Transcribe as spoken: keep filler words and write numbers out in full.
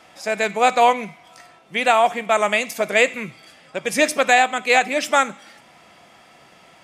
seit ein paar Tagen wieder auch im Parlament vertreten. Der Bezirksparteiobmann Gerhard Hirschmann